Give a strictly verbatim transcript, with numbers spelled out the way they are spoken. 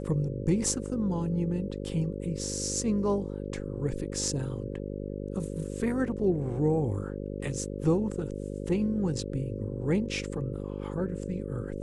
From the base of the monument came a single terrific sound, a veritable roar, as though the thing was being wrenched from the heart of the earth.